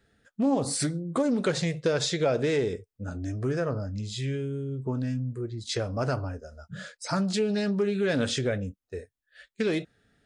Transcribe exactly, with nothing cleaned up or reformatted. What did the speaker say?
もうすっごい昔に行った滋賀で、何年ぶりだろうな、にじゅうごねんぶり、じゃあまだ前だな。さんじゅうねんぶりぐらいの滋賀に行って。けど、